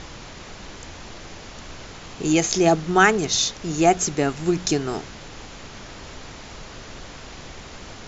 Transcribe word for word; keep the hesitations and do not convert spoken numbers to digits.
Если обманешь, я тебя выкину.